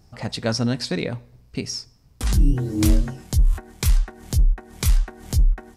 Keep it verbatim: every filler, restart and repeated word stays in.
I'll catch you guys on the next video. Peace.